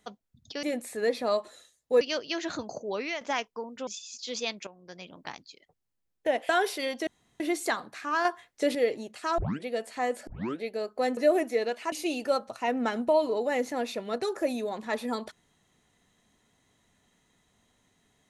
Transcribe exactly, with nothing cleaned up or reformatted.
有点词的时候，我又又是很活跃在公众视线中的那种感觉。对，当时就就是想他，就是以他这个猜测这个观点，就会觉得他是一个还蛮包罗万象，什么都可以往他身上